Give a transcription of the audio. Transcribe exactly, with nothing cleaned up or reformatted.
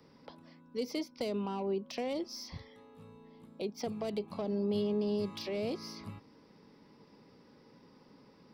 This is the Maui dress. It's a bodycon mini dress.